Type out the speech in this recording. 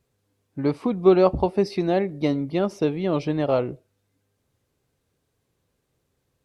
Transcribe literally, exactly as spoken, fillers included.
Le footballeur professionnel gagne bien sa vie en général.